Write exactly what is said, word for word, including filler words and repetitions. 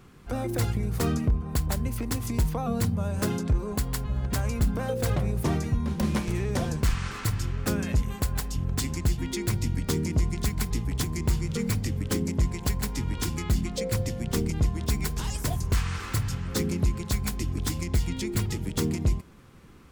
Perfectly for me, and if it if you fall in my hand too, now you perfectly for me, yeah. Hey, jiggy jiggy jiggy jiggy jiggy jiggy jiggy jiggy jiggy jiggy jiggy jiggy jiggy jiggy jiggy jiggy jiggy jiggy jiggy jiggy jiggy jiggy jiggy jiggy jiggy jiggy jiggy jiggy jiggy jiggy jiggy jiggy.